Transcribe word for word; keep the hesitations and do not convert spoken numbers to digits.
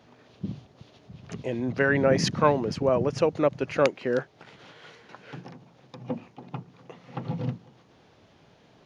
And very nice chrome as well. Let's open up the trunk here.